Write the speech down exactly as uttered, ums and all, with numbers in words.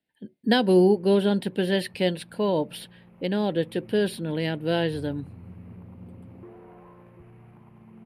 Nabu goes on to possess Kent's corpse in order to personally advise them.